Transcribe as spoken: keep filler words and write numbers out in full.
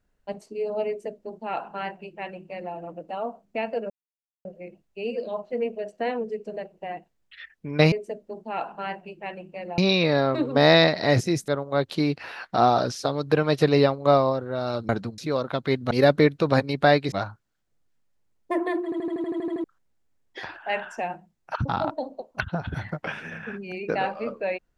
मछली और इन सबको खा मार के खाने के अलावा बताओ क्या करोगे। यही ऑप्शन ही बचता है मुझे तो लगता है। नहीं, इन सबको खा मार के खाने के अ, अलावा। मैं ऐसे ही करूंगा कि अ, समुद्र में चले जाऊंगा और अ, भर दूंगा, किसी और का पेट भर, मेरा पेट तो भर नहीं पाए किसी का। अच्छा। हाँ। ये भी काफी चलो, सही